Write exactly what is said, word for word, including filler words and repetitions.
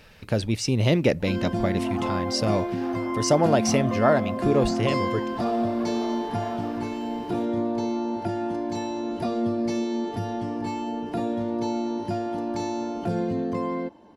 because we've seen him get banged up quite a few times. So for someone like Sam Girard, I mean, kudos to him. Over